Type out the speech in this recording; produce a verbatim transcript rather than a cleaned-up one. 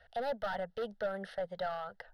and I bought a big bone for the dog.